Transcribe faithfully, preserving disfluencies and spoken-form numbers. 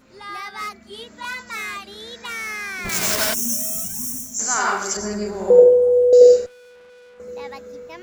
La vaquita Marina. Zawsze za niego.